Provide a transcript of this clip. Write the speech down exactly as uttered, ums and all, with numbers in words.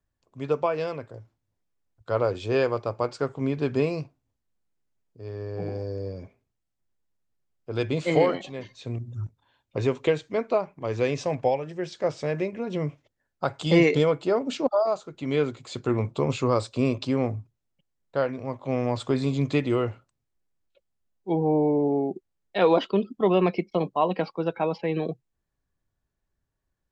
Comida baiana, cara. Acarajé, vatapá, diz que a comida é bem. é, Ela é bem forte, É, né? Se eu não- Mas eu quero experimentar. Mas aí em São Paulo a diversificação é bem grande mesmo. Aqui em é, Penha, aqui é um churrasco aqui mesmo, o que que você perguntou? Um churrasquinho aqui, um carne, uma, com umas coisinhas de interior. o, é, eu acho que o único problema aqui de São Paulo é que as coisas acabam saindo